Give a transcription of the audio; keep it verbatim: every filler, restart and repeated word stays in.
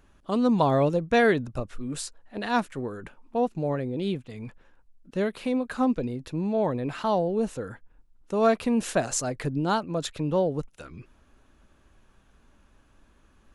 On the morrow they buried the papoose, and afterward, both morning and evening, there came a company to mourn and howl with her, though I confess I could not much condole with them.